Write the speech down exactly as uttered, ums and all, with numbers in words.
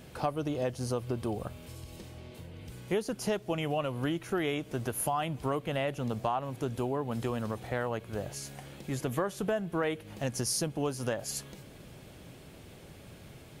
Cover the edges of the door. Here's a tip when you want to recreate the defined broken edge on the bottom of the door when doing a repair like this. Use the VersaBend brake, and it's as simple as this.